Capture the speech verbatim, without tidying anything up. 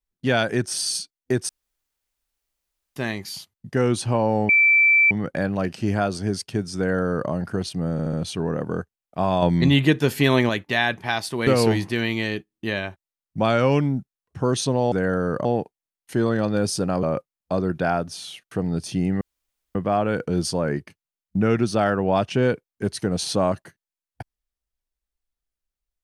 Yeah, it's it's thanks. Goes home and like he has his kids there on Christmas or whatever. Um, and you get the feeling like dad passed away, so, so he's doing it. Yeah. My own personal their feeling on this, and uh, other dads from the team about it, is like no desire to watch it. It's gonna suck.